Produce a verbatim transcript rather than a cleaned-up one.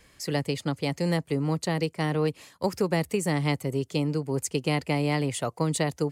Születésnapját ünneplő Mocsáry Károly október tizenhetedikén Dubóczky Gergellyel és a Concerto